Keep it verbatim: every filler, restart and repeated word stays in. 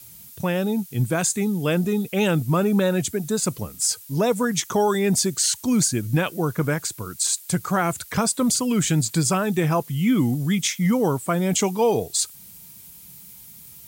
planning, investing, lending, and money management disciplines. Leverage Corient's exclusive network of experts to craft custom solutions designed to help you reach your financial goals.